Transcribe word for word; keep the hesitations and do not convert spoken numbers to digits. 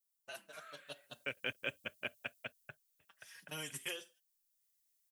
No me entiendes.